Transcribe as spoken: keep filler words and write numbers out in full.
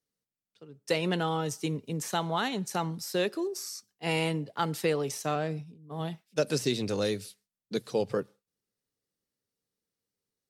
sort of demonised in, in some way in some circles, and unfairly so in my... That decision to leave the corporate